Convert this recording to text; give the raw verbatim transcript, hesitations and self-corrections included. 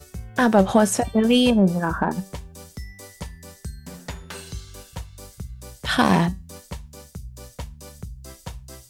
อ่าแบบ host family อะไรอย่างเงี้ยเหรอคะค่ะ